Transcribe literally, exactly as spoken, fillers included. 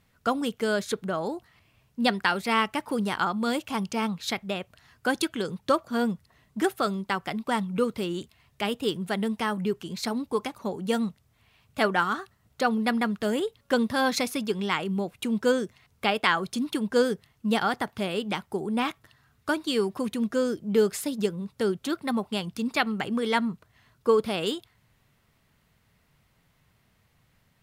có nguy cơ sụp đổ, nhằm tạo ra các khu nhà ở mới khang trang, sạch đẹp, có chất lượng tốt hơn, góp phần tạo cảnh quan đô thị, cải thiện và nâng cao điều kiện sống của các hộ dân. Theo đó, trong năm năm tới, Cần Thơ sẽ xây dựng lại một chung cư, cải tạo chín chung cư, nhà ở tập thể đã cũ nát. Có nhiều khu chung cư được xây dựng từ trước năm một nghìn chín trăm bảy mươi lăm. Cụ thể,